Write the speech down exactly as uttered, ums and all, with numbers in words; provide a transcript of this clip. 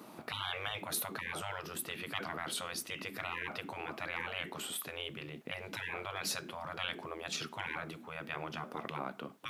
K M in questo caso lo giustifica attraverso vestiti creati con materiali ecosostenibili, entrando nel settore dell'economia circolare di cui abbiamo già parlato.